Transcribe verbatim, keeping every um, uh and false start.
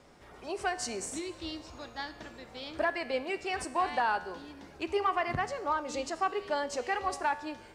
Infantis. mil e quinhentos bordado para bebê. Para bebê, mil e quinhentos bordado. E... e tem uma variedade enorme, gente, é fabricante. Eu quero mostrar aqui